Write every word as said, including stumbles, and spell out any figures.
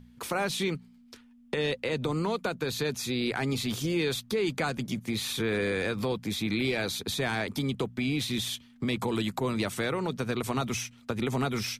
εκφράσει ε, εντονότατες έτσι ανησυχίες και οι κάτοικοι της, ε, εδώ της Ηλίας σε κινητοποιήσεις με οικολογικό ενδιαφέρον, ότι τα τηλέφωνά τους, τα τηλέφωνά τους